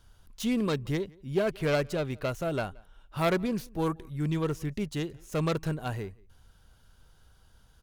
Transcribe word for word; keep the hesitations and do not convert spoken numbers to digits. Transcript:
चीनमध्ये या खेळाच्या विकासाला हार्बिन स्पोर्ट युनिव्हर्सिटीचे समर्थन आहे.